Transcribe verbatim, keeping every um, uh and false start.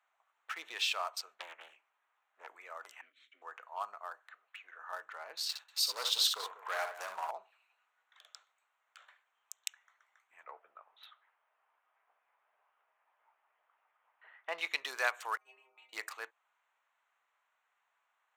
previous shots of Manny that we already have stored on our computer hard drives. So let's just go grab them all and open those. And you can do that for any media clip